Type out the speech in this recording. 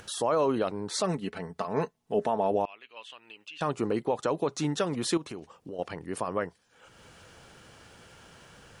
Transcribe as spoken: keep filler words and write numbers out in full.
所有人生而平等。奧巴馬話呢個信念支撐住美國走過戰爭與蕭條，和平與繁榮。